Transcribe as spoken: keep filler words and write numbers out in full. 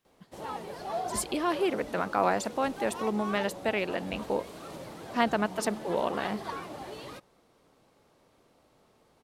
Siis ihan hirvittävän kauan, ja se pointti olisi tullut mun mielestä perille niin kuin vähentämättä sen puoleen.